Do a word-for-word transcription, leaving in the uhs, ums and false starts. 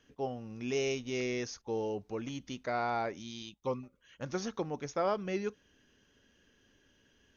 con leyes, con política y con... Entonces como que estaba medio